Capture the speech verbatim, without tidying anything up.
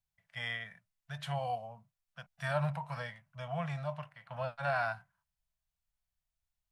que de hecho te, te dan un poco de, de bullying, ¿no? Porque como era